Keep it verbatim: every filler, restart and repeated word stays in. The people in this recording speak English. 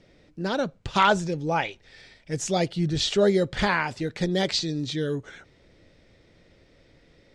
not a positive light. It's like you destroy your path, your connections, your